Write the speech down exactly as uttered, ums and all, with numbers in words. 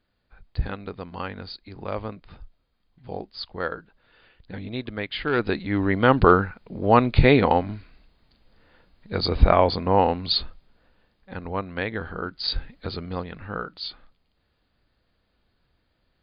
ten to the minus eleventh volts squared. Now you need to make sure that you remember one k ohm is a thousand ohms and one megahertz is a million hertz.